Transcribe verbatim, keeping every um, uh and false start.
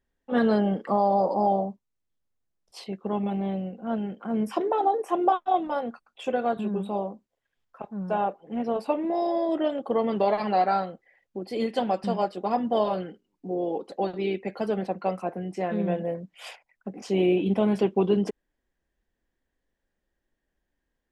그러면은 어 어 그치. 그러면은 한 한 삼만 원? 삼만 원만 각출해 음. 가지고서 음. 각자 해서 선물은 그러면 너랑 나랑 뭐지 일정 맞춰 음. 가지고 한번 뭐 저 어디 백화점을 잠깐 가든지 음. 아니면은 같이 인터넷을 보든지